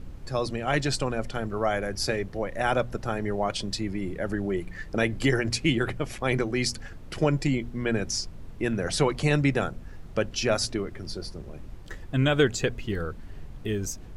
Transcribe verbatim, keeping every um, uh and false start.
tells me I just don't have time to write, I'd say, boy, add up the time you're watching T V every week, and I guarantee you're going to find at least twenty minutes in there. So it can be done, but just do it consistently. Another tip here is